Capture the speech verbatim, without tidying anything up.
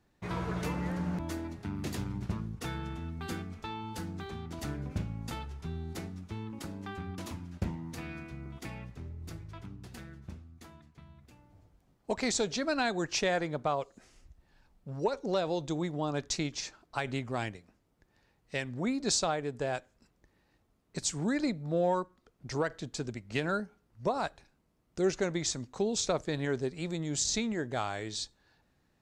Okay, so Jim and I were chatting about what level do we want to teach I D grinding. And we decided that it's really more directed to the beginner, but there's going to be some cool stuff in here that even you senior guys